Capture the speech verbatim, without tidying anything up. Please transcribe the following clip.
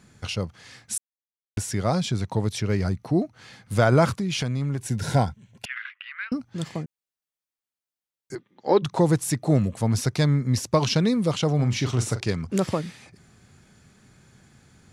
עכשיו, סירה, שזה קובץ שירי הייקו, והלכתי שנים לצדך. כרך ג' נכון. עוד קובץ סיכום, הוא כבר מסכם מספר שנים, ועכשיו הוא ממשיך לסכם. נכון.